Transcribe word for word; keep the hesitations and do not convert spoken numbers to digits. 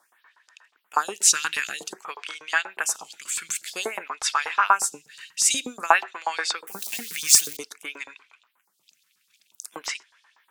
Bald sah der alte Korbinian, dass auch noch fünf Krähen und zwei Hasen, sieben Waldmäuse und ein Wiesel mitgingen. Und sie